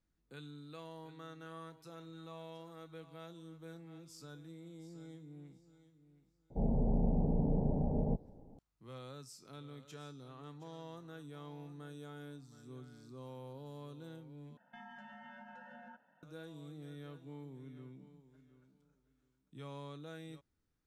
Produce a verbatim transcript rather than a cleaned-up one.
إلا من أتى الله بقلب سليم وأسألك الأمان يوم يعز الظالم يقول يا ليت